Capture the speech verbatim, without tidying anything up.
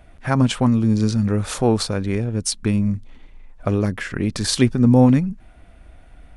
how much one loses under a false idea of its being a luxury to sleep in the morning.